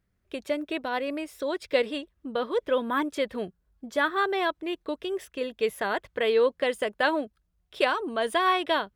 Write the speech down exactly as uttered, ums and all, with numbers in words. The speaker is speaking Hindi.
किचन के बारे में सोच कर ही बहुत रोमांचित हूँ जहाँ मैं अपने कुकिंग स्किल के साथ प्रयोग कर सकता हूँ। क्या मज़ा आएगा!